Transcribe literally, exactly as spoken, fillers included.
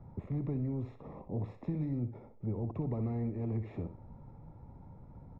fake news of stealing the October ninth election.